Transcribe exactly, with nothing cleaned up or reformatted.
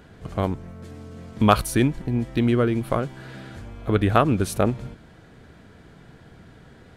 Ähm, macht Sinn in dem jeweiligen Fall. Aber die haben das dann.